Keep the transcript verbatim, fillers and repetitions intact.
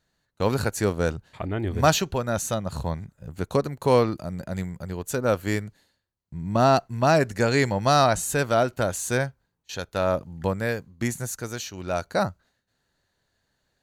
קרוב לחצי יובל. חנן יובל. משהו פה נעשה נכון, וקודם כל, אני, אני, אני רוצה להבין מה, מה האתגרים, או מה העשה ואל תעשה, שאתה בונה ביזנס כזה שהוא להקה.